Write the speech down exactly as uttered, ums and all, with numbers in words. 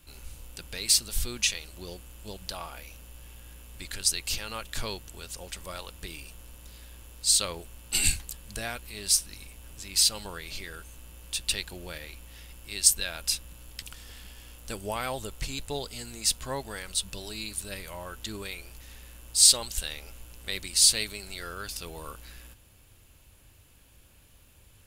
the base of the food chain will, will die because they cannot cope with ultraviolet B. So that is the, the summary here to take away, is that that while the people in these programs believe they are doing something, maybe saving the earth or